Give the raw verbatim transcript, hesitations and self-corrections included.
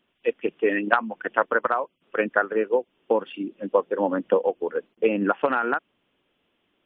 es que tengamos que estar preparados frente al riesgo por si en cualquier momento ocurre. En la zona atlántica,